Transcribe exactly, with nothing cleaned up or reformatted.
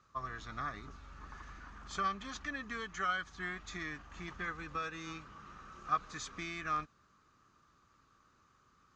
dollars a night. So I'm just going to do a drive-through to keep everybody up to speed on